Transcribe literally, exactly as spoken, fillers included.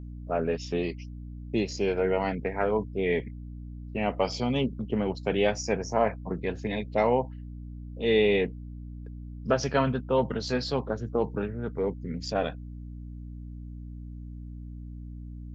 Vale, sí. Sí, sí, exactamente. Es algo que, que me apasiona y que me gustaría hacer, ¿sabes? Porque al fin y al cabo, eh, básicamente todo proceso, casi todo proceso se puede optimizar.